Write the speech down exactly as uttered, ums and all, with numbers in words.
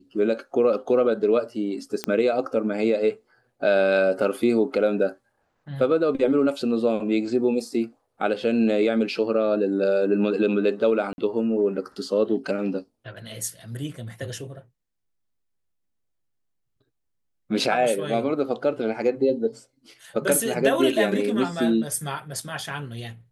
بيقول لك الكرة الكرة بقت دلوقتي استثمارية أكتر ما هي إيه، آه ترفيه والكلام ده. مم. فبدأوا بيعملوا نفس النظام، يجذبوا ميسي علشان يعمل شهرة لل- للم- للم- للدولة عندهم والاقتصاد والكلام ده. طب انا اسف، امريكا محتاجه شهره؟ مش صعبه عارف، ما شويه. برضه فكرت في الحاجات ديت، بس بس فكرت في الحاجات الدوري ديت الامريكي يعني ما ما ما ميسي. اسمع ما اسمعش عنه يعني.